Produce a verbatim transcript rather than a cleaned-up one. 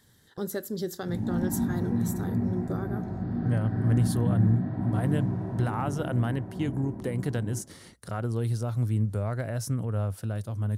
und setze mich jetzt bei McDonald's rein und esse da irgendeinen Burger. Ja, wenn ich so an meine Blase, an meine Peer Group denke, dann ist gerade solche Sachen wie ein Burger essen oder vielleicht auch mal eine